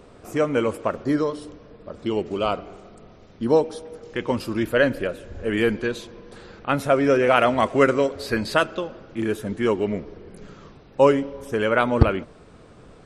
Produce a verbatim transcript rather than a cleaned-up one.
de los partidos, Partido Popular y Vox, que con sus diferencias evidentes han sabido llegar a un acuerdo sensato y de sentido común. Hoy celebramos la victoria.